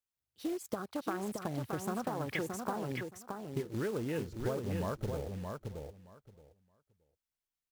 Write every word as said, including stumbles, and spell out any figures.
Here's Doctor Brian's friend for Sonobello to explain. It really is quite remarkable.